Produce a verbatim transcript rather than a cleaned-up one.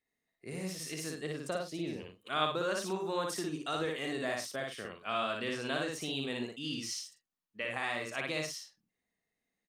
It's it's a it's a tough season. Uh, but let's move on to the other end of that spectrum. Uh, there's another team in the East that has, I guess,